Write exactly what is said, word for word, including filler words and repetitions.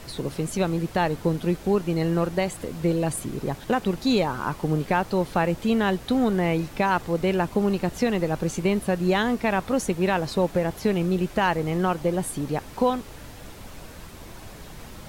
sull'offensiva militare contro i curdi nel nord-est della Siria. La Turchia ha comunicato Fahrettin Altun, il capo della comunicazione della presidenza di Ankara, proseguirà la sua operazione militare nel nord della Siria con